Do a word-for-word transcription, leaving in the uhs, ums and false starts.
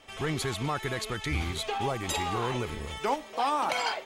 brings his market expertise right into your living room. Don't buy!